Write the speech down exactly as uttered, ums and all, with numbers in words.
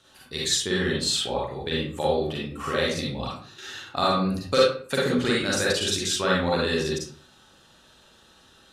experience one or be involved in creating one. Um, but for completeness, let's just explain what it is. It's